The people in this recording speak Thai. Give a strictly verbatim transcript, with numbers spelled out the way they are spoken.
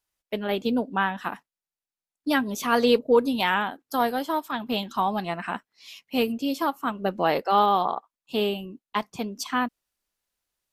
เป็นอะไรที่หนุกมากค่ะอย่างชาลีพูทอย่างเงี้ยจอยก็ชอบฟังเพลงเขาเหมือนกันนะคะเพลงที่ชอบฟังบ่อยๆก็เพลง attention